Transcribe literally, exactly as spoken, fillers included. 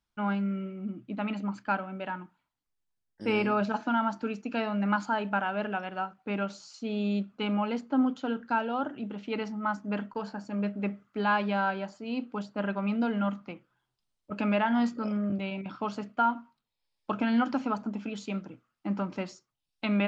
no en, y también es más caro en verano. Pero es la zona más turística y donde más hay para ver, la verdad. Pero si te molesta mucho el calor y prefieres más ver cosas en vez de playa y así, pues te recomiendo el norte. Porque en verano es donde mejor se está, porque en el norte hace bastante frío siempre. Entonces, en,